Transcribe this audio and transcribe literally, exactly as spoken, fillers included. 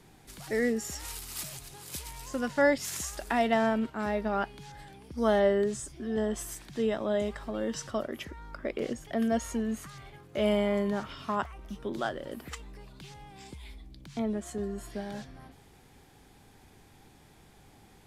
There's so the first item I got was this, the L A Colors Color Craze, and this is in Hot Blooded, and this is the